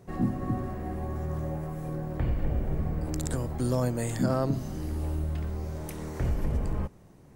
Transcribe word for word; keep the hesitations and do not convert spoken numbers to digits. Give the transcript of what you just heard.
God blimey. Um...